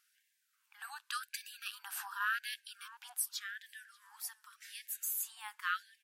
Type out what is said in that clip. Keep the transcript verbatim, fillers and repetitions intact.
Lu tuttenina ina furada ina piztgada dolorosa permiez sia gam